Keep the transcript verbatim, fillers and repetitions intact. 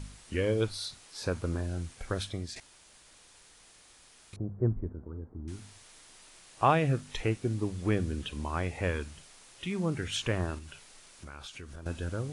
"Yes," said the man, thrusting his hand impudently at the youth. "I have taken the whim into my head. Do you understand, Master Benedetto?"